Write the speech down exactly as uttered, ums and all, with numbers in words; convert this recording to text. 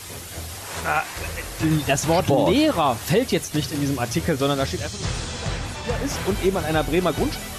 Das Wort Sport. Lehrer fällt jetzt nicht in diesem Artikel, sondern da steht einfach, ist und eben an einer Bremer Grundschule.